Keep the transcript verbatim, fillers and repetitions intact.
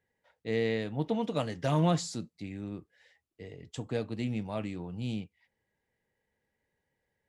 えー、もともとがね、談話室っていう、えー、直訳で意味もあるように、